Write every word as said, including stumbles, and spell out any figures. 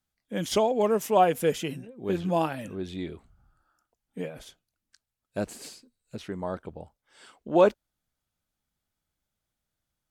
And saltwater fly fishing was, is mine. It was you. Yes. That's that's remarkable. What